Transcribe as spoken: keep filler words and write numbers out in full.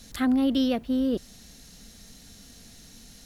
ทำไงดีอะพี่